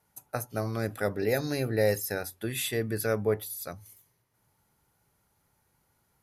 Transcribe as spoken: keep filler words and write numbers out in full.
Основной проблемой является растущая безработица.